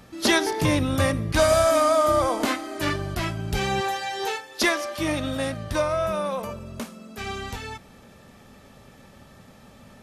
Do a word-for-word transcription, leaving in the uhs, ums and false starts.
Just can't let go. Just can't let go.